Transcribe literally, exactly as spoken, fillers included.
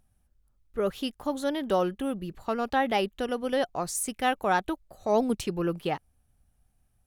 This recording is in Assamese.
প্ৰশিক্ষকজনে দলটোৰ বিফলতাৰ দায়িত্ব ল'বলৈ অস্বীকাৰ কৰাটো খং উঠিবলগীয়া